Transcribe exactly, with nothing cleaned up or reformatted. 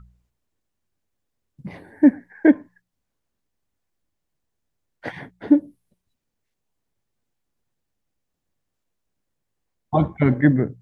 فكر كده.